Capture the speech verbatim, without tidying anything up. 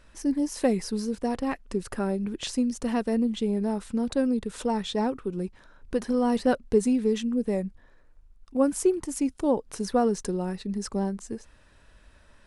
In his face was of that active kind which seems to have energy enough not only to flash outwardly, but to light up busy vision within. One seemed to see thoughts as well as to light in his glances.